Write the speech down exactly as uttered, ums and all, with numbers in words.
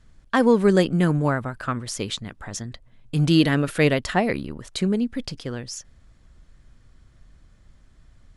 I will relate no more of our conversation at present. Indeed, I'm afraid I tire you with too many particulars.